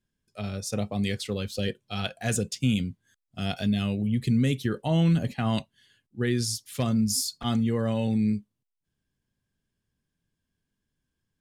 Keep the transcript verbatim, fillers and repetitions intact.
uh, set up on the Extra Life site uh, as a team. Uh, and now you can make your own account, raise funds on your own